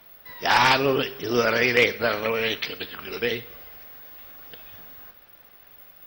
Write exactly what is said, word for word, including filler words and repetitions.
யாரும் இதுவரையிலே இந்த நடவடிக்கை எடுக்கவில்லை.